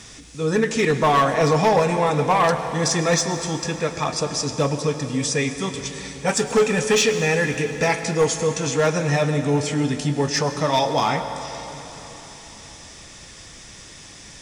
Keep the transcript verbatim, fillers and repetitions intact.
The indicator bar as a whole, anywhere on the bar, you're going to see a nice little tooltip that pops up. It says double click to view save filters. That's a quick and efficient manner to get back to those filters rather than having to go through the keyboard shortcut Alt Y.